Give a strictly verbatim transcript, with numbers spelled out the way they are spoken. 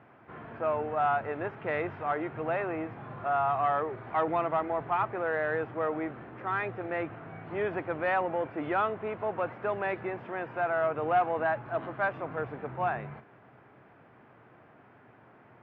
So uh, in this case, our ukuleles uh, are, are one of our more popular areas where we're trying to make music available to young people, but still make instruments that are at a level that a professional person could play.